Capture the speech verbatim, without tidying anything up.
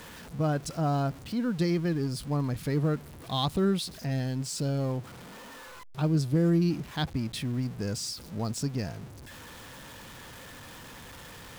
But uh, Peter David is one of my favorite authors, and so I was very happy to read this once again.